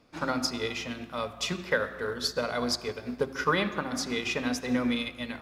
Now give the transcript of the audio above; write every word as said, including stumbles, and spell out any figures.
pronunciation of two characters that I was given. The Korean pronunciation, as they know me in